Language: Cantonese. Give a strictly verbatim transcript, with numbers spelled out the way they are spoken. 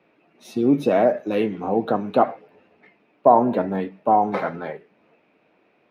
小姐你唔好咁急，幫緊你幫緊你